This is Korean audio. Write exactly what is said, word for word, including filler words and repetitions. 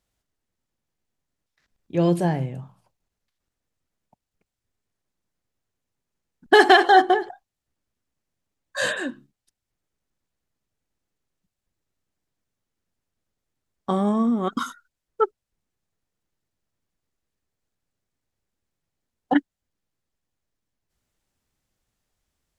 여자예요. 아,